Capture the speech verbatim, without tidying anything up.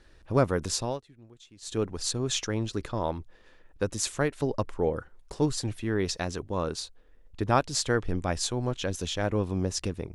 However, the solitude in which he stood was so strangely calm that this frightful uproar, close and furious as it was, did not disturb him by so much as the shadow of a misgiving.